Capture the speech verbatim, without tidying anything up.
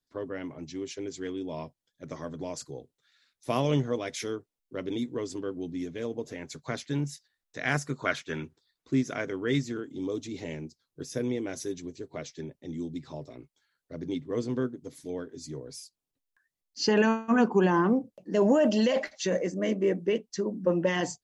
program on Jewish and Israeli law at the Harvard Law School. Following her lecture, Rabbanit Rosenberg will be available to answer questions. To ask a question, please either raise your emoji hand or send me a message with your question and you will be called on. Rabbanit Rosenberg, the floor is yours. Shalom lekulam. The word lecture is maybe a bit too bombastic.